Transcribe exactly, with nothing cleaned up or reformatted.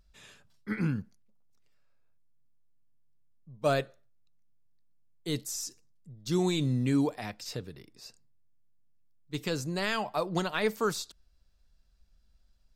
But it's doing new activities. Because now, when I first